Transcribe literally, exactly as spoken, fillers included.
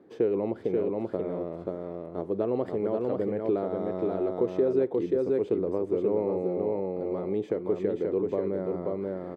לא מכינה, לא מכינה אותך, העבודה לא מכינה אותך באמת לקושי הזה, כי בסופו של דבר זה לא, אני מאמין שהקושי הגדול בא מה...